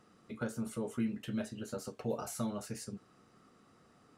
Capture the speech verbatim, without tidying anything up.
Any questions, feel free to message us at support at sonar system.